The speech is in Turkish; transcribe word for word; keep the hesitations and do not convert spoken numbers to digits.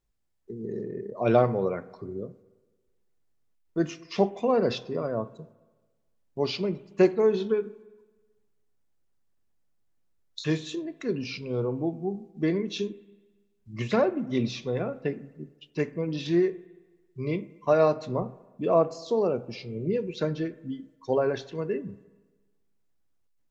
e, alarm olarak kuruyor. Ve çok kolaylaştı ya hayatım. Hoşuma gitti. Teknoloji bir kesinlikle düşünüyorum. Bu, bu benim için güzel bir gelişme ya. Tek, teknolojinin hayatıma bir artısı olarak düşünüyorum. Niye bu sence bir kolaylaştırma değil mi?